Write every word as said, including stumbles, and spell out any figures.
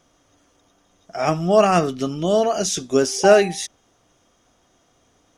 Ɛemmur Ɛebdennur aseggas-a yeskef.